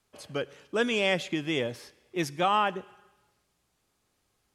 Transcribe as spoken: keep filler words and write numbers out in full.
But let me ask you this. Is God